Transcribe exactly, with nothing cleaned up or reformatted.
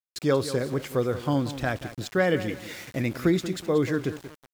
skill set, which further hones tactics and strategy. An increased exposure to